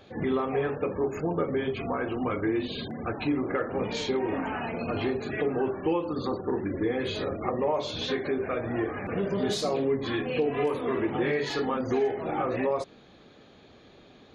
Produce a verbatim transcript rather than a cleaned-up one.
e lamenta profundamente mais uma vez aquilo que aconteceu lá. A gente tomou todas as providências, a nossa Secretaria de Saúde tomou as providências, mandou as nossas